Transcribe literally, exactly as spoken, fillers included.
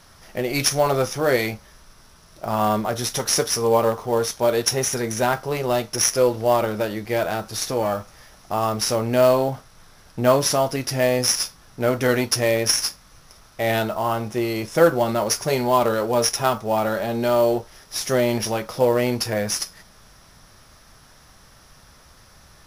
And each one of the three, um, I just took sips of the water, of course, but it tasted exactly like distilled water that you get at the store. Um, so no, no salty taste, no dirty taste. And on the third one, that was clean water, it was tap water, and no strange, like, chlorine taste.